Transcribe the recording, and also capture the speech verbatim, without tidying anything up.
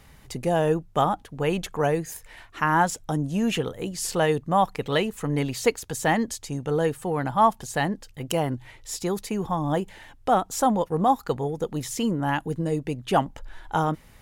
to go, but wage growth has unusually slowed markedly from nearly six percent to below four point five percent. Again, still too high, but somewhat remarkable that we've seen that with no big jump. Um,